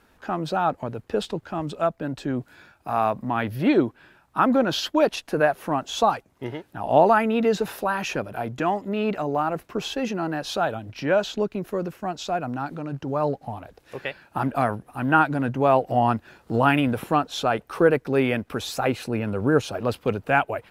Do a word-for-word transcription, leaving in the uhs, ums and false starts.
comes out or the pistol comes up into uh, my view, I'm going to switch to that front sight. Mm-hmm. Now all I need is a flash of it. I don't need a lot of precision on that sight. I'm just looking for the front sight. I'm not going to dwell on it. Okay. I'm, or, I'm not going to dwell on lining the front sight critically and precisely in the rear sight. Let's put it that way.